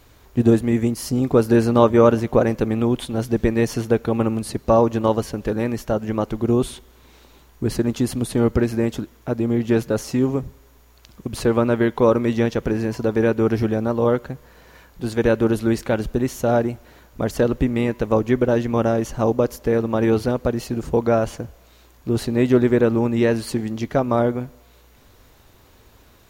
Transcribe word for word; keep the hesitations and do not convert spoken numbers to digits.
de dois mil e vinte e cinco, às dezenove horas e quarenta minutos, nas dependências da Câmara Municipal de Nova Santa Helena, Estado de Mato Grosso, o excelentíssimo senhor presidente Ademir Dias da Silva, observando haver quórum mediante a presença da vereadora Juliana Lorca, dos vereadores Luiz Carlos Pelissari, Marcelo Pimenta, Valdir Braz de Moraes, Raul Batistello, Mariozan Aparecido Fogaça, Lucineide Oliveira Luna e Ézio Silvino de Camargo,